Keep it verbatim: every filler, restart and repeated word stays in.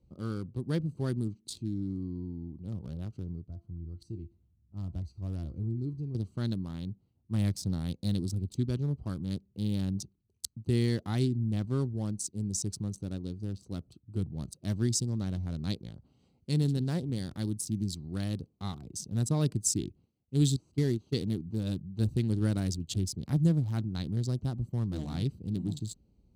or but right before I moved to no, right after I moved back from New York City, uh, back to Colorado, and we moved in with a friend of mine, my ex and I, and it was like a two bedroom apartment, and there I never once in the six months that I lived there slept good once. Every single night I had a nightmare, and in the nightmare I would see these red eyes, and that's all I could see. It was just scary shit, and it, the the thing with red eyes would chase me. I've never had nightmares like that before in my yeah. life, and it was just